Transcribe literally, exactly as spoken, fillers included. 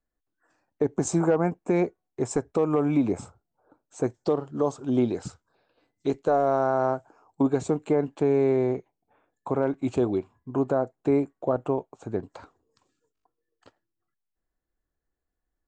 Específicamente el sector Los Liles, sector Los Liles. Esta ubicación queda entre Corral y Chewin, ruta T cuatrocientos setenta.